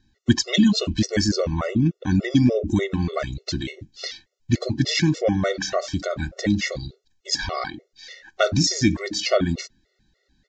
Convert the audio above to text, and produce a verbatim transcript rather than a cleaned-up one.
With millions of businesses online and many more going online today, the competition for online traffic and attention is high, and this is a great challenge